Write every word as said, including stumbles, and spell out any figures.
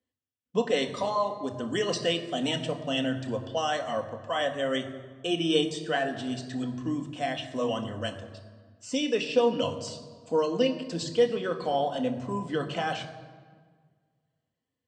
Book a call with the Real Estate Financial Planner to apply our proprietary eighty-eight strategies to improve cash flow on your rentals. See the show notes for a link to schedule your call and improve your cash